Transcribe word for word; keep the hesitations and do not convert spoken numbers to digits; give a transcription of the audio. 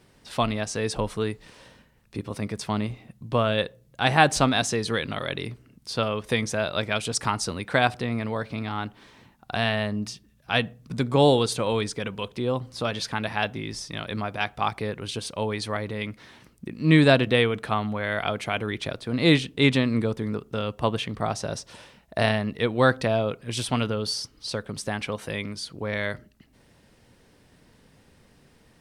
funny essays. Hopefully people think it's funny. But I had some essays written already. So things that like I was just constantly crafting and working on. And I the goal was to always get a book deal. So I just kind of had these, you know, in my back pocket, was just always writing. Knew that a day would come where I would try to reach out to an ag- agent and go through the, the publishing process. And it worked out. It was just one of those circumstantial things where